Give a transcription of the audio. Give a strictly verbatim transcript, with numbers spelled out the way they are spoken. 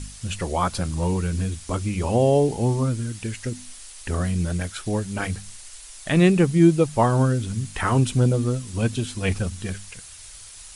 Mister Watson rode in his buggy all over their district during the next fortnight, and interviewed the farmers and townsmen of the legislative district.